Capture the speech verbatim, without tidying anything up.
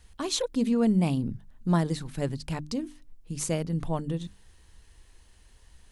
"I shall give you a name, my little feathered captive," he said and pondered.